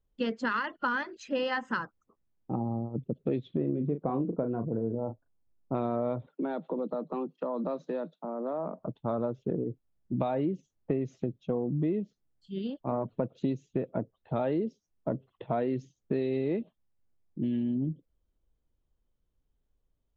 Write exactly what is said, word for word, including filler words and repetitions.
क्या चार पाँच छह या सात? आ, तब तो इसमें मुझे काउंट करना पड़ेगा। आ, मैं आपको बताता हूँ, चौदह से अठारह, अठारह से बाईस, तेईस से चौबीस, जी। आ, पच्चीस से अट्ठाईस, अट्ठाईस से हम्म,